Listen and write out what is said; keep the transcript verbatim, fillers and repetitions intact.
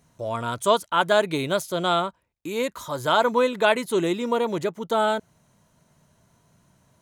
कोणाचोच आदार घेयनासतना एक हजार मैल गाडी चलयली मरे म्हाज्या पुतान.